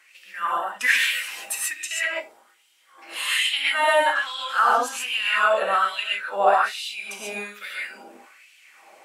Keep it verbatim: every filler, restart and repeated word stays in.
not doing anything today. And then I'll, I'll just hang out and I'll like watch YouTube and